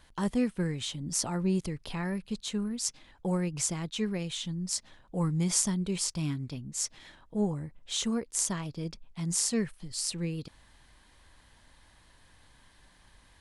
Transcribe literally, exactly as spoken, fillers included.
Other versions are either caricatures or exaggerations or misunderstandings or short-sighted and surface reading.